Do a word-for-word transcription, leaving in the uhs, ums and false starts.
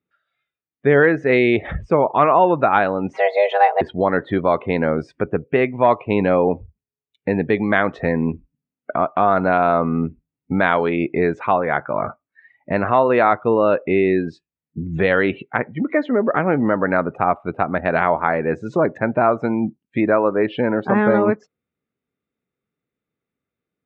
There is a, so on all of the islands, there's usually at least one or two volcanoes, but the big volcano and the big mountain uh, on um, Maui is Haleakala. And Haleakala is very, I, do you guys remember? I don't even remember now the top, the top of my head how high it is. It's like ten thousand feet elevation or something. I don't know, it's